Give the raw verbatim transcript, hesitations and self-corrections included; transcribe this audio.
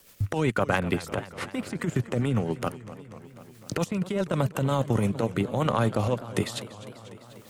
Poikabändistä. Miksi kysytte minulta? Tosin kieltämättä naapurin Topi on aika hottis.